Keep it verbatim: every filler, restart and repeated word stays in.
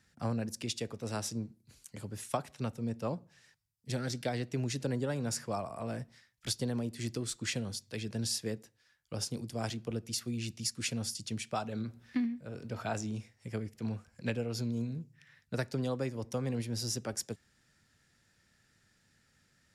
A ona vždycky ještě jako ta zásadní jakoby fakt na tom je to, že ona říká, že ty muži to nedělají na schvál, ale prostě nemají tu žitou zkušenost, takže ten svět vlastně utváří podle té svojí žitý zkušenosti, čímž pádem mm. dochází jakoby k tomu nedorozumění. No tak to mělo být o tom, jenomže my jsme si pak zpět